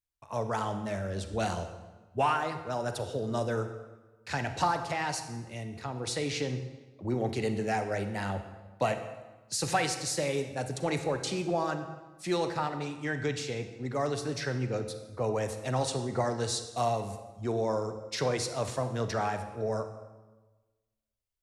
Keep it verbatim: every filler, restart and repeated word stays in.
around there as well. Why? Well, that's a whole nother kind of podcast and, and conversation. We won't get into that right now, but suffice to say that the twenty-four Tiguan fuel economy, you're in good shape, regardless of the trim you go to, go with, and also regardless of your choice of front wheel drive or